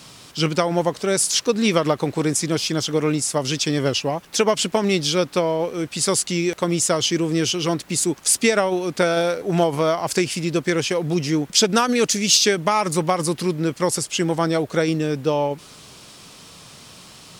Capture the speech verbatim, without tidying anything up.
żeby ta umowa, która jest szkodliwa dla konkurencyjności naszego rolnictwa, w życie nie weszła. Trzeba przypomnieć, że to pisowski komisarz i również rząd PiSu wspierał tę umowę, a w tej chwili dopiero się obudził. Przed nami oczywiście bardzo, bardzo trudny proces przyjmowania Ukrainy do